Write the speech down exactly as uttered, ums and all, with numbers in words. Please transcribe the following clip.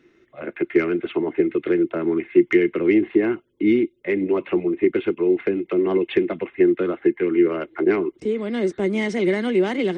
Efectivamente, somos ciento treinta municipios y provincias y en nuestros municipios se produce en torno al ochenta por ciento del aceite de oliva español. Sí, bueno, España es el gran olivar y la